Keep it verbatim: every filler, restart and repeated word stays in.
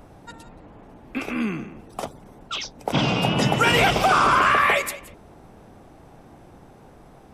Ready to fight!